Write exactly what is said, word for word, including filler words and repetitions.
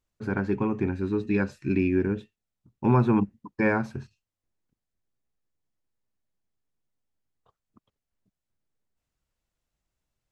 hacer así cuando tienes esos días libres? O más o menos, ¿qué haces?